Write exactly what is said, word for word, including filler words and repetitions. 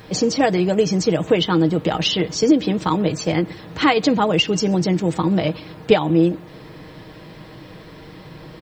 星期二的一个例行记者会上呢，就表示，习近平访美前派政法委书记孟建柱访美，表明